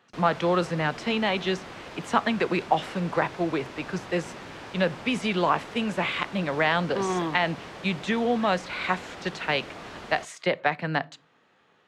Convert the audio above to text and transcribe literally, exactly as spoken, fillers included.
My daughters are now teenagers. It's something that we often grapple with because there's, you know, busy life, things are happening around us, mm. and you do almost have to take that step back and that